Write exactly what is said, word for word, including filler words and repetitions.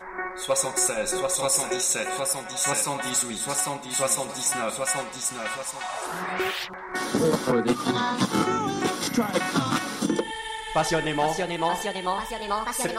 soixante-seize, soixante-dix-sept, soixante-dix, soixante-dix-huit, soixante-dix, soixante-dix-neuf, soixante-dix-neuf, soixante-dix. Passionnément, passionnément, passionnément, passionnément, passionnément.